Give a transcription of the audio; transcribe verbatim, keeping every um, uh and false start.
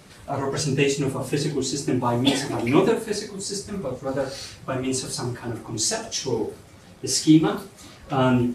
a representation of a physical system by means of another physical system, but rather by means of some kind of conceptual schema. And